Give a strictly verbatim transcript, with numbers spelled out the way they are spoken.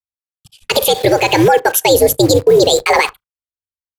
Aquest fet provoca que molt pocs països tinguin un nivell elevat.